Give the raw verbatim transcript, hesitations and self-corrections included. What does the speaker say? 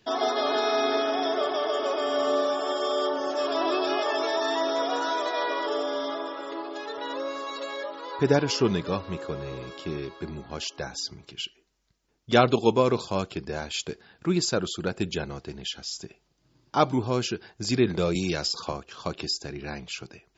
پدرش رو نگاه میکنه که به موهاش دست میکشه. گرد و غبار و خاک دشت روی سر و صورت جناده نشسته. ابروهاش زیر لایه‌ای از خاک خاکستری رنگ شده.